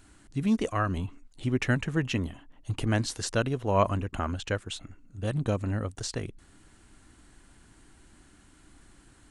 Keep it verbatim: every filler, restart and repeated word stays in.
Leaving the Army, he returned to Virginia and commenced the study of law under Thomas Jefferson, then governor of the state.